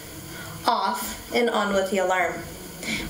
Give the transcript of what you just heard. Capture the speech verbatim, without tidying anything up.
Off and on with the alarm.